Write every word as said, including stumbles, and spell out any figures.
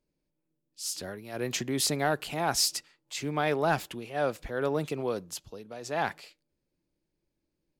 Starting out introducing our cast, to my left we have Perida Lincolnwoods, played by Zach.